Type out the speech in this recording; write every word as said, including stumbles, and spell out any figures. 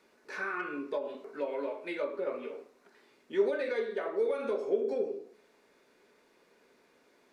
攤動落落呢個薑油。如果你嘅油嘅溫度好高，